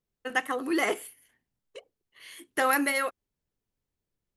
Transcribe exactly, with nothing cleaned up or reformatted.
daquela mulher. Então é meio